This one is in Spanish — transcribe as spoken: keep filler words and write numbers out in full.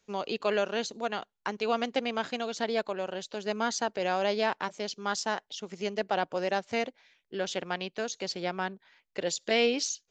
y con los restos, bueno, antiguamente me imagino que se haría con los restos de masa, pero ahora ya haces masa suficiente para poder hacer los hermanitos que se llaman crespés,